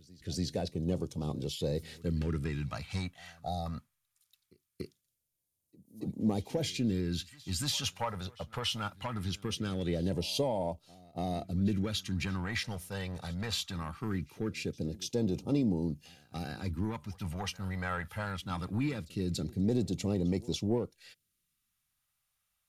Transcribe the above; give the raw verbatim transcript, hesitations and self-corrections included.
because these guys can never come out and just say they're motivated by hate. Um, it, my question is: is this just part of his, a person, part of his personality I never saw? Uh, a Midwestern generational thing I missed in our hurried courtship and extended honeymoon. Uh, I grew up with divorced and remarried parents. Now that we have kids, I'm committed to trying to make this work.